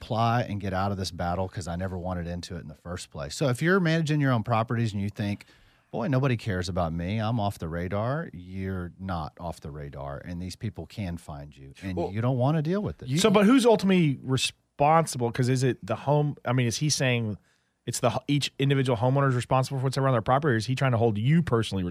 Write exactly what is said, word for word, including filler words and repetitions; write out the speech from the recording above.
apply and get out of this battle because I never wanted into it in the first place. So if you're managing your own properties and you think, boy, nobody cares about me, I'm off the radar, you're not off the radar, and these people can find you, and well, you don't want to deal with it. So, but who's ultimately responsible? Because is it the home? I mean, is he saying it's the each individual homeowner is responsible for what's around their property, or is he trying to hold you personally